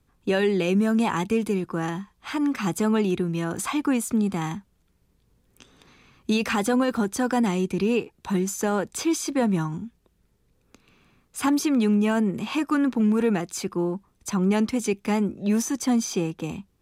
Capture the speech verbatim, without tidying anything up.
열네 명의 아들들과 한 가정을 이루며 살고 있습니다. 이 가정을 거쳐간 아이들이 벌써 칠십여 명. 삼십육 년 해군 복무를 마치고 정년 퇴직한 유수천 씨에게